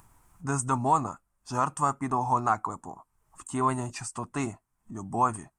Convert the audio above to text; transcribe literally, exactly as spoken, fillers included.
Дездемона – жертва підлого наклепу, втілення чистоти, любові,